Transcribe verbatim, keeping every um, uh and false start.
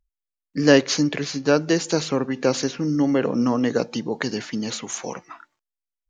La excentricidad de estas órbitas es un número no negativo que define su forma.